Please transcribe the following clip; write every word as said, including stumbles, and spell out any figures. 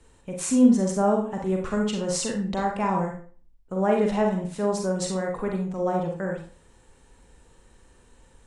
It seems as though, at the approach of a certain dark hour, the light of heaven fills those who are quitting the light of earth.